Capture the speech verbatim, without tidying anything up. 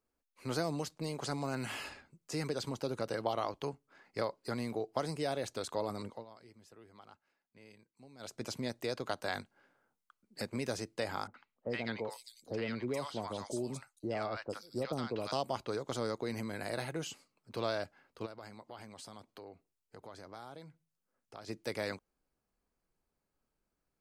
No se on musta niinku semmoinen, siihen pitäisi musta etukäteen varautua. Jo, jo niinku, varsinkin järjestöissä, kun ollaan, ollaan ihmisryhmänä, niin mun mielestä pitäisi miettiä etukäteen, että mitä sitten tehdään. Eikä niinku, se ei ole niinku jos, vaan se on kun. Ja että jotain tulee tapahtua, joko se on joku inhimillinen erehdys, tulee, tulee vahingossa sanottua joku asia väärin, tai sitten tekee jonkun